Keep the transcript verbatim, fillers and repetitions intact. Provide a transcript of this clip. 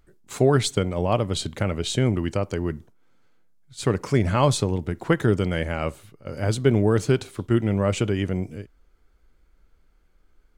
force than a lot of us had kind of assumed. We thought they would sort of clean house a little bit quicker than they have. Uh, has it been worth it for Putin and Russia to even